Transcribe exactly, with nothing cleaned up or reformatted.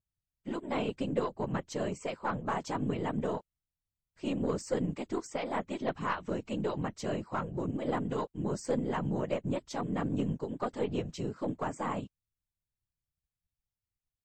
Lúc này kinh độ của mặt trời sẽ khoảng ba trăm mười lăm độ. Khi mùa xuân kết thúc sẽ là tiết lập hạ với kinh độ mặt trời khoảng bốn mươi lăm độ. Mùa xuân là mùa đẹp nhất trong năm nhưng cũng có thời điểm chứ không quá dài.